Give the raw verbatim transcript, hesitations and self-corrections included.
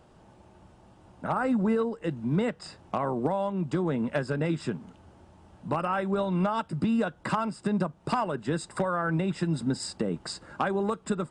I will admit our wrongdoing as a nation, but I will not be a constant apologist for our nation's mistakes. I will look to the